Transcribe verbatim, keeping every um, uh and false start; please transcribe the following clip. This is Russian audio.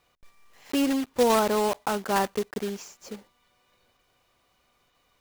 фильм пуаро агаты кристи